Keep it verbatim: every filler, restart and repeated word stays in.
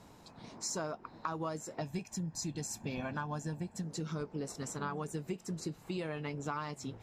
So I was a victim to despair, and I was a victim to hopelessness, and I was a victim to fear and anxiety.